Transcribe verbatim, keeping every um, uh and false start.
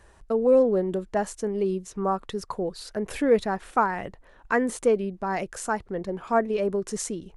A whirlwind of dust and leaves marked his course, and through it I fired, unsteadied by excitement and hardly able to see.